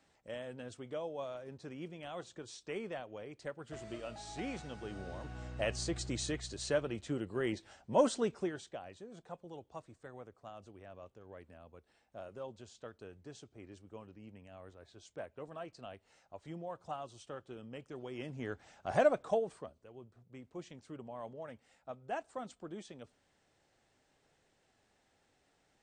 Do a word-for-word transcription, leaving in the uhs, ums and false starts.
And as we go uh, into the evening hours, it's going to stay that way. Temperatures will be unseasonably warm at sixty-six to seventy-two degrees. Mostly clear skies. There's a couple little puffy fair weather clouds that we have out there right now, but uh, they'll just start to dissipate as we go into the evening hours, I suspect. Overnight tonight, a few more clouds will start to make their way in here ahead of a cold front that will be pushing through tomorrow morning. Uh, that front's producing a